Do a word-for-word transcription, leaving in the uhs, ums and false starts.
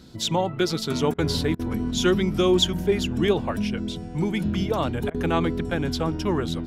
Small businesses open safely, serving those who face real hardships, moving beyond an economic dependence on tourism.